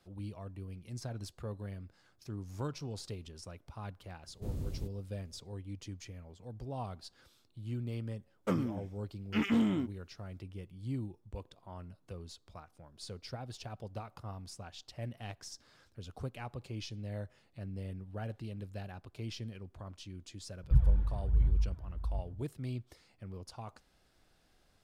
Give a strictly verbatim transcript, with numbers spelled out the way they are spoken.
we are doing inside of this program through virtual stages like podcasts or virtual events or YouTube channels or blogs. You name it, we are working with you. We are trying to get you booked on those platforms. So travis chappell dot com slash ten X. There's a quick application there. And then right at the end of that application, it'll prompt you to set up a phone call where you'll jump on a call with me and we'll talk